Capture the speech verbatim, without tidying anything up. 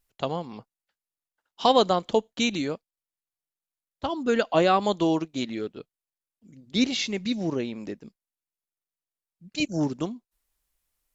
Tamam mı? Havadan top geliyor. Tam böyle ayağıma doğru geliyordu. Gelişine bir vurayım dedim. Bir vurdum.